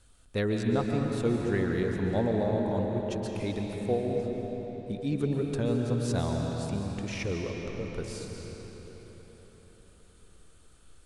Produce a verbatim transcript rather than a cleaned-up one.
There is nothing so dreary as a monologue on which its cadence falls. The even returns of sound seem to show a purpose.